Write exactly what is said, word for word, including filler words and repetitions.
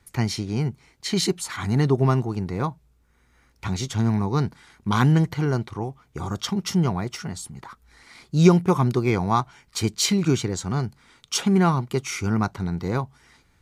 단시기인 칠십사 년에 녹음한 곡인데요. 당시 전영록은 만능 탤런트로 여러 청춘 영화에 출연했습니다. 이영표 감독의 영화 제칠 교실에서는 최민아와 함께 주연을 맡았는데요.